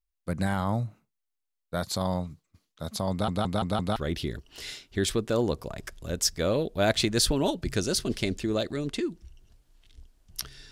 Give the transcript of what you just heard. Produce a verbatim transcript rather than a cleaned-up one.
But now, that's all... That's all done, done, done, done, done. Right here. Here's what they'll look like. Let's go. Well, actually, this one won't, because this one came through Lightroom too.